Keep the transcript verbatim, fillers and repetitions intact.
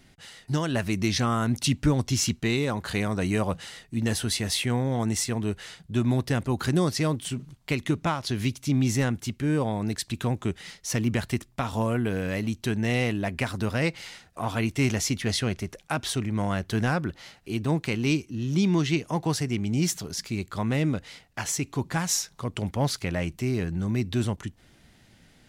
Non, elle l'avait déjà un petit peu anticipé, en créant d'ailleurs une association, en essayant de, de monter un peu au créneau, en essayant de, quelque part de se victimiser un petit peu, en expliquant que sa liberté de parole, elle y tenait, elle la garderait. En réalité, la situation était absolument intenable, et donc elle est limogée en Conseil des ministres, ce qui est quand même assez cocasse quand on pense qu'elle a été nommée deux ans plus tôt.